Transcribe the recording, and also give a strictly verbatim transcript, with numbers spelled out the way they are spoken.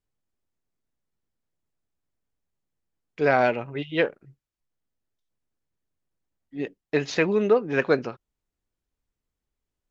Claro, y yo- y el segundo, ni le cuento.